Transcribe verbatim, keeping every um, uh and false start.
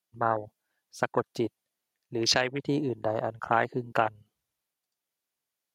เมาสะกดจิตหรือใช้วิธีอื่นใดอันคล้ายคลึงกัน